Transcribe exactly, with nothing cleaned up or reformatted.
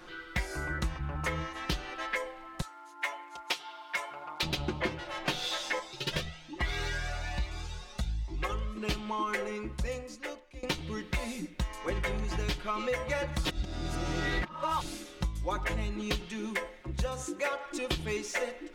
Monday morning, things looking pretty. When Tuesday come, it gets oh. What can you do? Just got to face it.